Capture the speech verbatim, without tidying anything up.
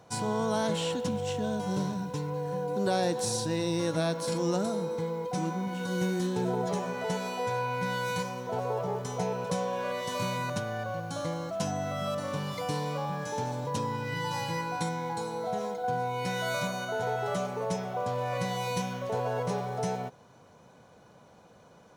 Slash at each other, and I'd say that's love, wouldn't you?